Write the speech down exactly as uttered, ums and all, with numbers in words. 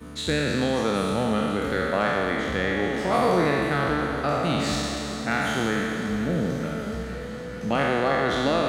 spends more than a moment with their Bible each day will probably encounter a beast, actually moon. Bible writers love